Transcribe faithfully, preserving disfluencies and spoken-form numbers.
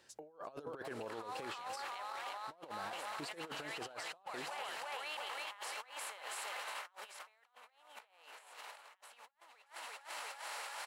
or other brick-and-mortar locations. Marble Matt, whose favorite drink is iced coffee. Wait, wait, wait, wait, past races. How he's fared on rainy days. Has he run recently?